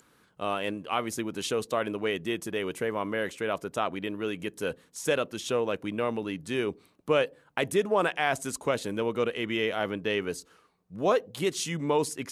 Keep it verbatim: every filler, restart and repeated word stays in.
Uh, and obviously with the show starting the way it did today with Trayvon Merrick straight off the top, we didn't really get to set up the show like we normally do. But I did want to ask this question, then we'll go to A B A Ivan Davis. What gets you most excited